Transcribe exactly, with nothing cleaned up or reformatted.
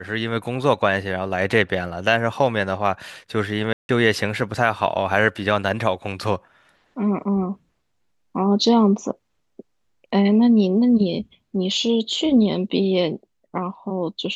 是因为工作关系，然后来这边了。但是后面的话，就是因为就业形势不太好，还是比较难找工作。嗯嗯，哦，这样子。哎，那你那你你是去年毕业，然后就是